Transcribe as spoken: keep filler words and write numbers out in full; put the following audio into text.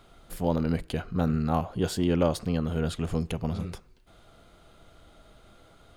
förvånar mig mycket. Men ja, jag ser ju lösningen hur den skulle funka på något mm. sätt.